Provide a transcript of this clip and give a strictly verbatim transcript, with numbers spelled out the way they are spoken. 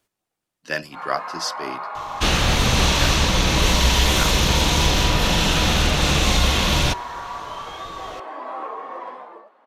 Then he dropped his spade.